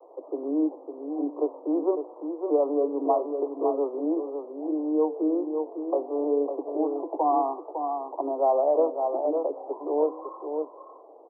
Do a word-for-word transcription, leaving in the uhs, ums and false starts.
impossível, e ali ali mais eu vi, e eu vim fazer esse curso com a, com a, com a minha galera, galera, sete pessoas, pessoas.